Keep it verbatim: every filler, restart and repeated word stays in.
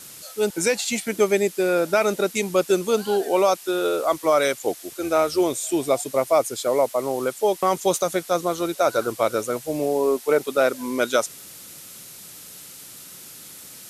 În zece cincisprezece minute au venit, dar între timp, bătând vântul, a luat amploare focul. Când a ajuns sus la suprafață și au luat panourile foc, am fost afectați majoritatea din partea asta, că fumul, curentul de aer mergea.